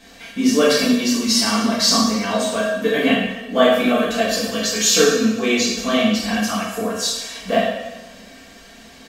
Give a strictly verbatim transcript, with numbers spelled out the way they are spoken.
These licks can easily sound like something else, but again, like the other types of licks, there's certain ways of playing these pentatonic fourths that